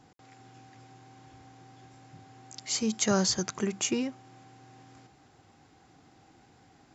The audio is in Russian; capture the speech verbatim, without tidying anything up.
сейчас отключи